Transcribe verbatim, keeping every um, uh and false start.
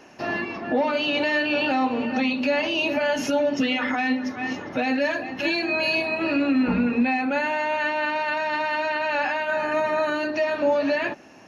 وإلى الأرض كيف سطحت فذكر إنما